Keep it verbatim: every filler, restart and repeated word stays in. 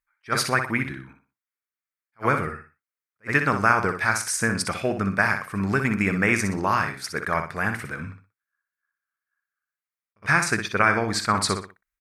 just like we do. However, they didn't allow their past sins to hold them back from living the amazing lives that God planned for them. A passage that I've always found so